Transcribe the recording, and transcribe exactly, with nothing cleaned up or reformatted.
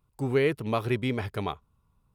Kuwait مغربی محکمہ